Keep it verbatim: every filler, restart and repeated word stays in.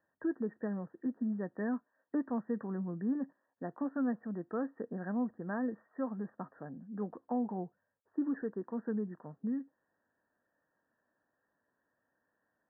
toute l'expérience utilisateur est pensée pour le mobile. La consommation des posts est vraiment optimale sur le smartphone. Donc en gros, si vous souhaitez consommer du contenu,